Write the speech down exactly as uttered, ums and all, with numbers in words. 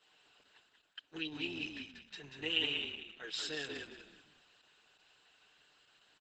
We need to name our sin.